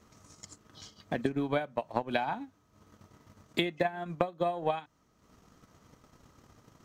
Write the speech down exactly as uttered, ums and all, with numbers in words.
အတူတူပဲဟုတ်လားဣဒံဘဂဝါ